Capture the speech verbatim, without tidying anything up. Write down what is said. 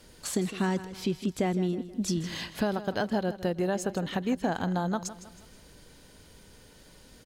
نقص حاد في فيتامين دي. فلقد أظهرت دراسة حديثة أن نقص